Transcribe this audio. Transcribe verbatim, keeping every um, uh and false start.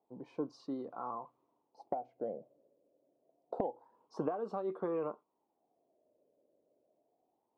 we should see our splash screen. Cool. So that is how you create an